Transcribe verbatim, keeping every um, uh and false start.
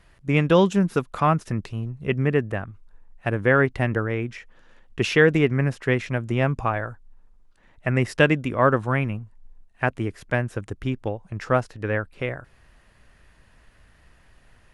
The indulgence of Constantine admitted them, at a very tender age, to share the administration of the empire, and they studied the art of reigning at the expense of the people entrusted to their care.